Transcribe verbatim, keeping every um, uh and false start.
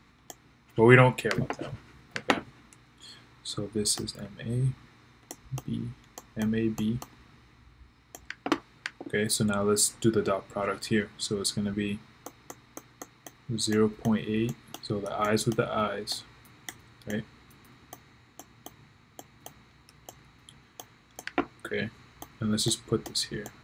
But we don't care about that. Okay. So this is M A B, M A B. Okay, so now let's do the dot product here. So it's going to be zero point eight, so the i's with the i's, right? Okay, and let's just put this here.